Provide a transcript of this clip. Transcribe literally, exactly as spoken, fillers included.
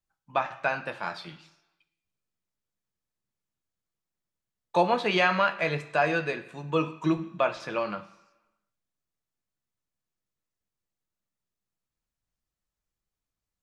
Bastante fácil. ¿Cómo se llama el estadio del Fútbol Club Barcelona?